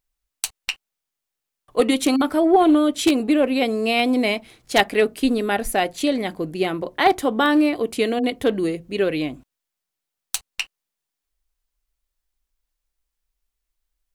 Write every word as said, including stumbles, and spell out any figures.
Odiochieng' ma kawuono chieng' biro rieny ng'enyne chakre okinyi mar saa achiel nyaka odhiambo, aeto bang'e otieno to dwe biro rieny.